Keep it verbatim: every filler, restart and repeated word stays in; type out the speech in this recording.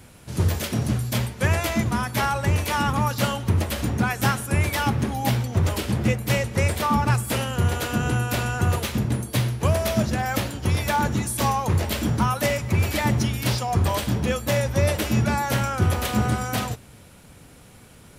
Vem Magalenha, Rojão, traz a senha pro burrão, E T D coração. Hoje é um dia de sol, alegria é de xodó, meu dever de verão.